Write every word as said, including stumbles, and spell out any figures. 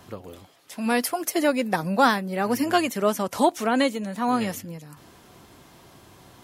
하더라고요. 정말 총체적인 난관이라고 음. 생각이 들어서 더 불안해지는 상황이었습니다. 네.